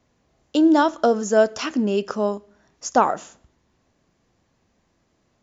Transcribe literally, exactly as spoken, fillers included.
Enough of the technical stuff.